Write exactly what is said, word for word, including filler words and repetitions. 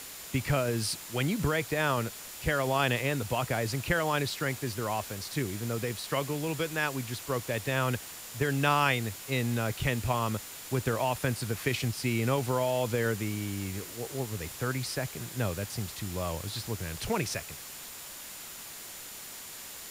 because when you break down Carolina and the Buckeyes, and Carolina's strength is their offense too, even though they've struggled a little bit in that. We just broke that down. They're nine in uh, Ken Pom with their offensive efficiency, and overall they're the, what, what were they, thirty-second? No, that seems too low. I was just looking at it. twenty-second.